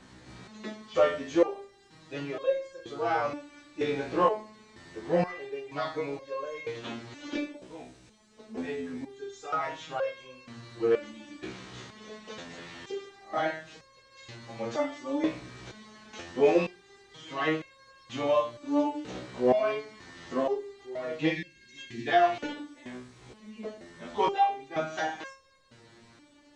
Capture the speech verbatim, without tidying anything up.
strike the jaw. Then your leg slips around, hitting the throat, the groin, and then you knock him over your leg. Boom. And then you can move to the side, striking, whatever you need to do. Alright? One more time, slowly. Boom, strike, jaw, throat, groin, throat, groin. Again, down. And of course, that will be done fast.